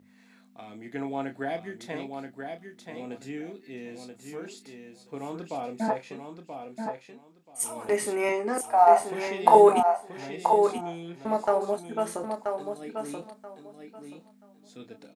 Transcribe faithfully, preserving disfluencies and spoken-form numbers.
Um, you're going to want to grab your tank. Want to grab your tank. What you want to do is first is put on the bottom section. On the bottom section. そうですね。なんかこうこうまた面白そうまた面白そうまた面白そう。So that the